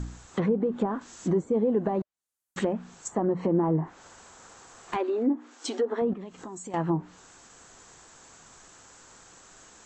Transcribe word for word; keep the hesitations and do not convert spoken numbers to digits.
Rebecca, de serrer le bail. Plaît, ça me fait mal. Aline, tu devrais y penser avant.